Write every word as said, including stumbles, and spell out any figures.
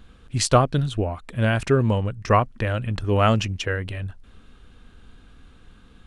He stopped in his walk and after a moment dropped down into the lounging chair again.